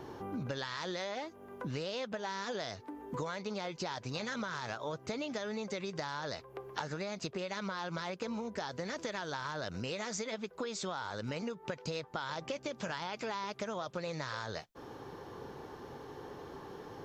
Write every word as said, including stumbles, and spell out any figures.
Blale, ve blale. Guarding al chat, niena mara, o tening galun interidale. Agrianti pera mal mal che muka, de naturalale, mera sire visual, menu pate pa, che te praia clacro aponenale.